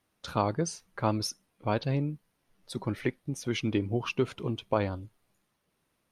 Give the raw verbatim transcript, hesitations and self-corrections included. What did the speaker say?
Trages kam es weiterhin zu Konflikten zwischen dem Hochstift und Bayern.